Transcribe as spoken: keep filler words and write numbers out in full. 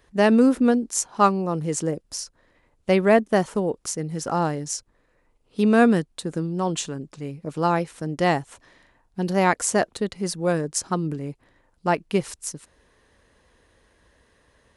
Their movements hung on his lips. They read their thoughts in his eyes. He murmured to them nonchalantly of life and death, and they accepted his words humbly, like gifts of